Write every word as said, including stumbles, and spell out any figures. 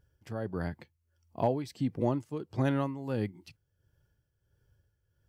Tribrac. Always keep one foot planted on the leg.